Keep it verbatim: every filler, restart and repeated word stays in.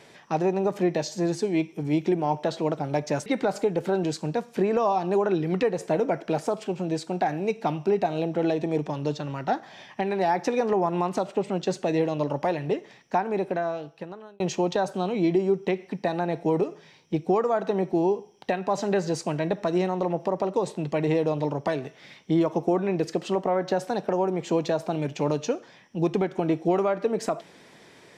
అదేవిధంగా free test series week weekly mock test కూడా conduct చేస్తాయి. ప్లస్కి డిఫరెన్స్ చూసుకుంటే ఫ్రీలో అన్ని కూడా లిమిటెడ్ ఇస్తాడు, బట్ ప్లస్ సబ్స్క్రిప్షన్ తీసుకుంటే అన్ని కంప్లీట్ అన్లిమిటెడ్లో అయితే మీరు పొందొచ్చు అనమాట. అండ్ నేను యాక్చువల్గా అందులో వన్ మంత్ సబ్స్క్రిప్షన్ వచ్చేసి పదిహేడు వందల రూపాయలు అండి. కానీ మీరు ఇక్కడ కింద నేను షో చేస్తున్నాను ఈడియూ టెక్ టెన్ అనే కోడ్. ఈ కోడ్ వాడితే మీకు టెన్ పర్సెంటేజ్ డిస్కౌంట్ అంటే పదిహేను వందల ముప్పై రూపాయలకి వస్తుంది, పదిహేడు వందల రూపాయలది. ఈ యొక్క కోడ్ నేను డిస్క్రిప్షన్లో ప్రొవైడ్ చేస్తాను, ఇక్కడ కూడా మీకు షో చేస్తాను, మీరు చూడొచ్చు. గుర్తుపెట్టుకోండి, ఈ కోడ్ వాడితే మీకు సబ్